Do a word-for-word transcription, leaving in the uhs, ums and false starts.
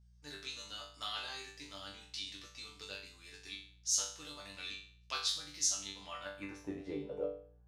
നിരപ്പിൽ നിന്ന് നാലായിരത്തി നാനൂറ്റി ഇരുപത്തി ഒൻപത് അടി ഉയരത്തിൽ സത്പുര വനങ്ങളിൽ പച്മടിക്ക് സമീപമാണ് ഇത് സ്ഥിതി ചെയ്യുന്നത്.